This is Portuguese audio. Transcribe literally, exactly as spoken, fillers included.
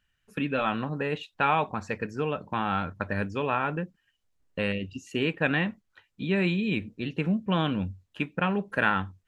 sofrida lá no Nordeste e tal, com a seca desola... com a... com a terra desolada, é, de seca, né? E aí ele teve um plano que para lucrar